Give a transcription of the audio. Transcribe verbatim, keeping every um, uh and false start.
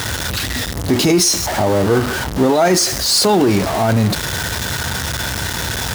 The case, however, relies solely on